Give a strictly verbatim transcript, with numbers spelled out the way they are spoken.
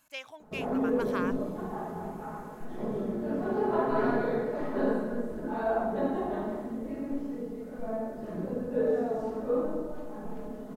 เจ๊คงเก่งละมั้งนะคะ